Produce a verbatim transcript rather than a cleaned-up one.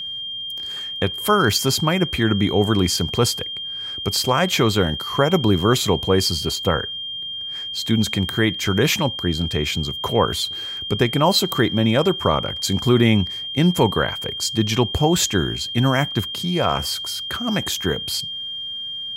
At first, this might appear to be overly simplistic, but slideshows are incredibly versatile places to start. Students can create traditional presentations, of course, but they can also create many other products, including infographics, digital posters, interactive kiosks, comic strips,